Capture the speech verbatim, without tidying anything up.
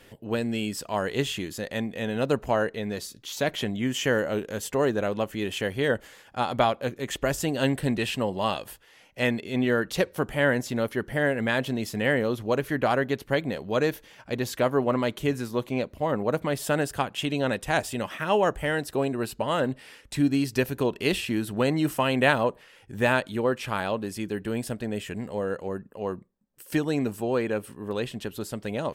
when these are issues. And and another part in this section, you share a, a story that I would love for you to share here uh, about uh, expressing unconditional love. And in your tip for parents, you know, if your parent, imagine these scenarios, what if your daughter gets pregnant? What if I discover one of my kids is looking at porn? What if my son is caught cheating on a test? You know, how are parents going to respond to these difficult issues when you find out that your child is either doing something they shouldn't or or or filling the void of relationships with something else?